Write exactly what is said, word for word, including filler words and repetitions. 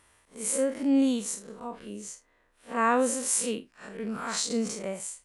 The silken leaves of the poppies, flowers of sleep, had been crushed into this.